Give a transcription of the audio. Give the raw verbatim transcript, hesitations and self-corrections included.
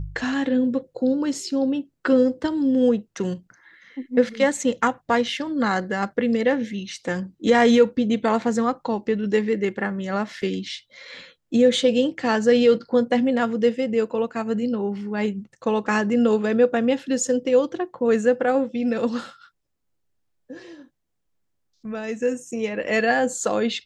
Caramba, como esse homem canta muito. Eu fiquei assim, apaixonada à primeira vista. E aí eu pedi para ela fazer uma cópia do D V D para mim, ela fez. E eu cheguei em casa e eu, quando terminava o D V D, eu colocava de novo, aí colocava de novo. Aí meu pai, minha filha, você não tem outra coisa para ouvir, não. Mas assim, era, era só